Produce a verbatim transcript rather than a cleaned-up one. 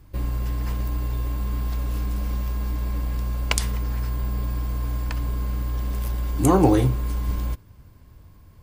Normally,